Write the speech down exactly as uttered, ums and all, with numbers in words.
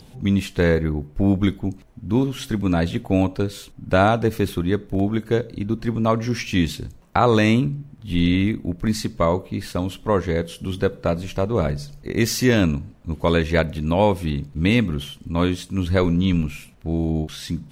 Ministério Público, dos Tribunais de Contas, da Defensoria Pública e do Tribunal de Justiça, além de o principal, que são os projetos dos deputados estaduais. Esse ano, no colegiado de nove membros, nós nos reunimos por